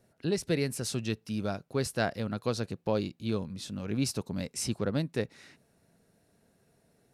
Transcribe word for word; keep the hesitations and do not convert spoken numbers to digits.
L'esperienza soggettiva, questa è una cosa che poi io mi sono rivisto come sicuramente